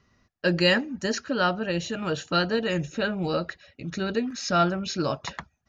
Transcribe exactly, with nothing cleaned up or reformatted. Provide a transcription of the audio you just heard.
Again, this collaboration was furthered in film work, including "Salem's Lot".